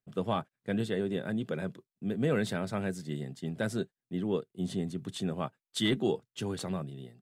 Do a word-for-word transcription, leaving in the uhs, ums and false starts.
的话，感觉起来有点啊，你本来不没没有人想要伤害自己的眼睛，但是你如果隐形眼镜不清的话，结果就会伤到你的眼睛。